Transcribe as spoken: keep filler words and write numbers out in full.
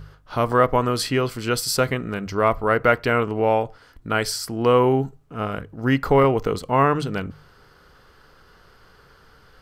hover up on those heels for just a second, and then drop right back down to the wall. Nice slow uh, recoil with those arms, and then